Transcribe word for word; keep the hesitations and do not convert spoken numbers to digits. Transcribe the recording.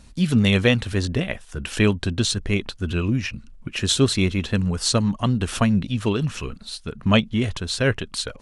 Even the event of his death had failed to dissipate the delusion, which associated him with some undefined evil influence that might yet assert itself.